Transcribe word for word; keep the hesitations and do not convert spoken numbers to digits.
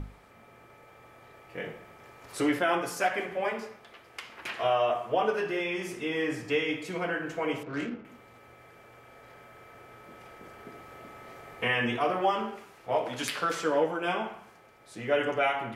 Okay, so we found the second point. Uh, one of the days is day two hundred twenty-three. And the other one, well, you just cursor over now. So you got to go back and